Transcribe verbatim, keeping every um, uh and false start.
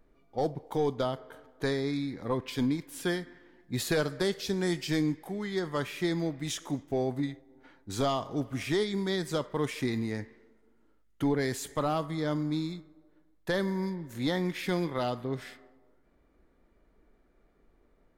obkodak tej rocznicy i serdecznie dziękuję waszemu biskupowi za uprzejme zaproszenie, które sprawia mi tym większą radość,